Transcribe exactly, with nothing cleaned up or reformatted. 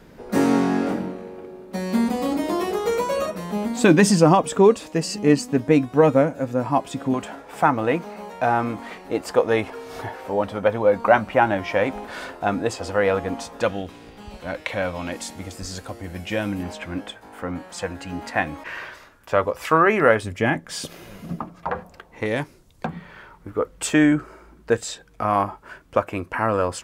So this is a harpsichord. This is the big brother of the harpsichord family. Um, it's got the, for want of a better word, grand piano shape. Um, this has a very elegant double uh, curve on it because this is a copy of a German instrument from seventeen ten. So I've got three rows of jacks here. We've got two that are plucking parallel strings.